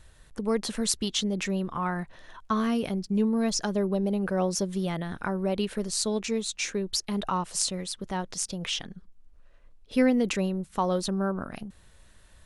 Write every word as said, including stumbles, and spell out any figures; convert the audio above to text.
The words of her speech in the dream are, "I and numerous other women and girls of Vienna are ready for the soldiers, troops, and officers without distinction." Here in the dream follows a murmuring.